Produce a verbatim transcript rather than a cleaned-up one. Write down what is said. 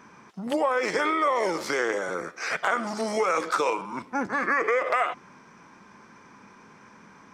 Why, hello there, and welcome.